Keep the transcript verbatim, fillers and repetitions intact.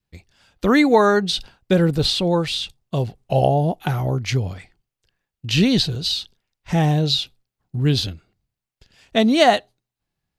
Three words that are the source of all our joy. Jesus has risen. And yet,